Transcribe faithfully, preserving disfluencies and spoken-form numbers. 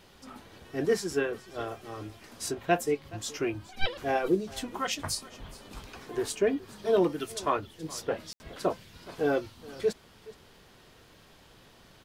And this is a, a um, synthetic string. Uh, we need two crotchets, the string, and a little bit of time and space. So, um, just